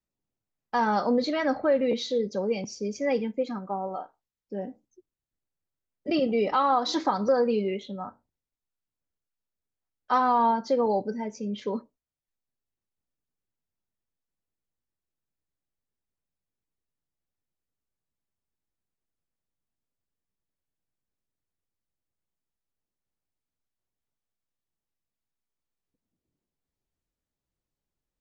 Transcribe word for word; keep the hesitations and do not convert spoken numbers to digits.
呃，我们这边的汇率是九点七，现在已经非常高了。对，利率哦，是房子的利率是吗？啊，这个我不太清楚。